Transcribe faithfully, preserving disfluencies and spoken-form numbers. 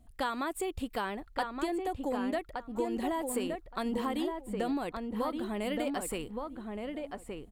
कामाचे ठिकाण अत्यंत कोंदट गोंधळाचे, अंधारी, दमट व घाणेरडे असे.